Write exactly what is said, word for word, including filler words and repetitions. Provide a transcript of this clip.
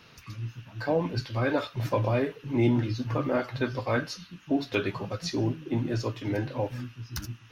Kaum ist Weihnachten vorbei, nehmen die Supermärkte bereits Osterdekorationen in ihr Sortiment auf.